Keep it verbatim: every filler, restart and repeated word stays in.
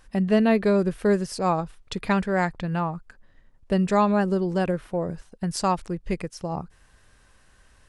and then I go the furthest off to counteract a knock, then draw my little letter forth and softly pick its lock.